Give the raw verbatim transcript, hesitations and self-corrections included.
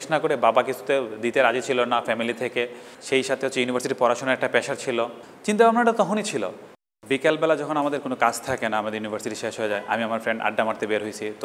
না করে বাবা কিছুতে দিতে রাজি ছিল না ফ্যামিলি থেকে, সেই সাথে হচ্ছে ইউনিভার্সিটি পড়াশোনার একটা প্রেশার ছিল। চিন্তা ভাবনাটা তখনই ছিল। বিকালবেলা যখন আমাদের কোনো কাজ থাকে না, আমাদের ইউনিভার্সিটি শেষ হয়ে যায়, আমি আমার ফ্রেন্ড আড্ডা মারতে বের হয়েছি।